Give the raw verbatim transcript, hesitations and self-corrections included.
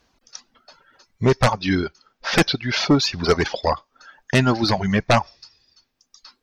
Mais pardieu, faites du feu si vous avez froid, et ne vous enrhumez pas.